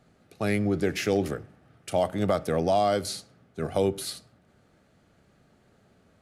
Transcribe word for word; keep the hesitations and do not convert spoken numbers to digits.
playing with their children, talking about their lives, their hopes.